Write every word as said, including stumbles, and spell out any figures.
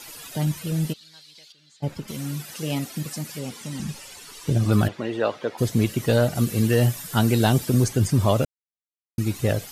Da empfehlen wir immer wieder gegenseitig den Klienten bzw. Klientinnen. Genau, weil manchmal ist ja auch der Kosmetiker am Ende angelangt und muss dann zum Haut umgekehrt.